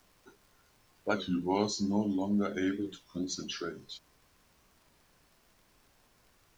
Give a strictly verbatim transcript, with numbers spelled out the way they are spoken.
But he was no longer able to concentrate.